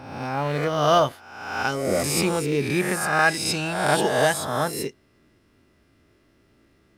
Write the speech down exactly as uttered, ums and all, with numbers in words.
I don't give a fuck. This team wants to be a defensive-minded team. That's what Wes wants.